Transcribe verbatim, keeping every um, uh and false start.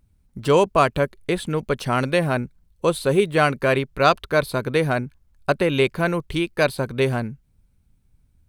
ਜੋ ਪਾਠਕ ਇਸ ਨੂੰ ਪਛਾਣਦੇ ਹਨ, ਉਹ ਸਹੀ ਜਾਣਕਾਰੀ ਪ੍ਰਾਪਤ ਕਰ ਸਕਦੇ ਹਨ ਅਤੇ ਲੇਖਾਂ ਨੂੰ ਠੀਕ ਕਰ ਸਕਦੇ ਹਨ।